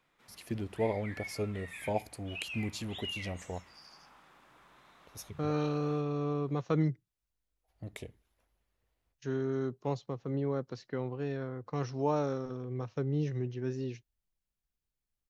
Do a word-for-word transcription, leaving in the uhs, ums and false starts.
Ce qui fait de toi vraiment une personne euh, forte ou qui te motive au quotidien, tu vois. Ça serait quoi? Euh, ma famille. Ok. Je pense ma famille, ouais, parce qu'en vrai, euh, quand je vois euh, ma famille, je me dis, vas-y, je-